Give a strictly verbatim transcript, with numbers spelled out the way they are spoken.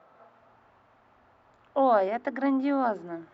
ой это грандиозно